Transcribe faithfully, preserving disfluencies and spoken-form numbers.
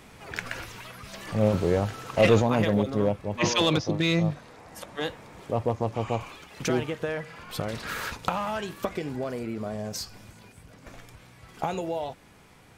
Oh, booyah. Oh, there's one underneath me. Left, left, left. He's still missing me. Left, left, left, left, left. I'm trying to get there. Sorry. Ah, oh, he fucking one eighty my ass. On the wall.